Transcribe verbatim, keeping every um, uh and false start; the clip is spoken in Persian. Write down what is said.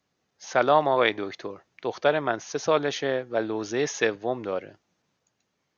سلام آقای دکتر، دختر من سه سالشه و لوزه سوم داره.